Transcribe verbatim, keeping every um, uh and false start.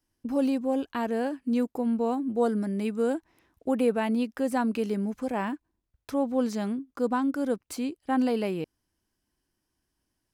Volleyball आरो निउकम्ब बल मोन्नैबो, अदेबानि गोजाम गेलेमुफोरा, थ्र'बलजों गोबां गोरोबथि रानलायलायो।